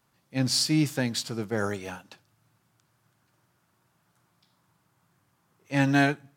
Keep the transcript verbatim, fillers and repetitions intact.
and see things to the very end. And uh,